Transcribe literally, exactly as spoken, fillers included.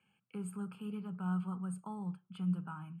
is located above what was old Jindabyne.